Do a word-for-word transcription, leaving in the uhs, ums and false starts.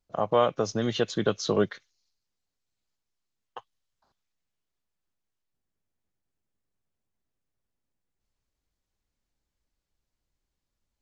Aber das nehme ich jetzt wieder zurück.